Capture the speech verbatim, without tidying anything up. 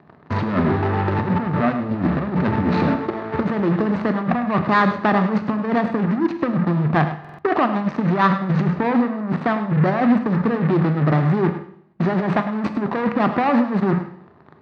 Os eleitores serão convocados para responder a seguinte pergunta: o comércio de armas de fogo e munição deve ser proibido no Brasil? José Sarney explicou que após o resultado